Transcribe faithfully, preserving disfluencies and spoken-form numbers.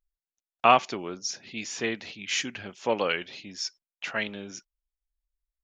Afterwards, he said he should have followed his trainer's